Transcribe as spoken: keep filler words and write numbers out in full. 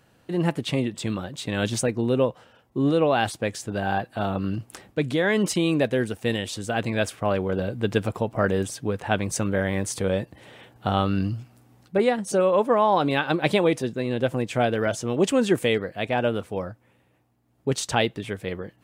I didn't have to change it too much, you know, it's just like little, little aspects to that. Um, but guaranteeing that there's a finish is, I think that's probably where the, the difficult part is with having some variance to it. Um, but yeah, so overall, I mean, I, I can't wait to, you know, definitely try the rest of them. Which one's your favorite? Like out of the four, which type is your favorite?